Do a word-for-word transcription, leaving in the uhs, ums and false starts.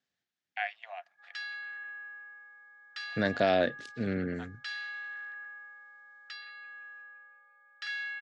なんか、うん。